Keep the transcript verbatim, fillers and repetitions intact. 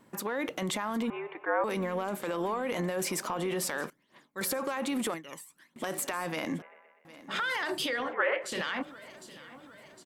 God's Word and challenging you to grow in your love for the Lord and those He's called you to serve. We're so glad you've joined us. Let's dive in. Hi, I'm Carolyn Rich, and I'm